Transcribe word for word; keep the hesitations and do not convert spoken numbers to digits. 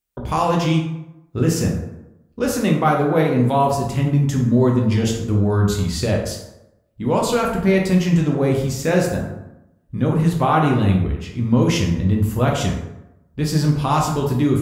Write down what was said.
Apology, listen. Listening, by the way, involves attending to more than just the words he says. You also have to pay attention to the way he says them. Note his body language, emotion, and inflection. This is impossible to do if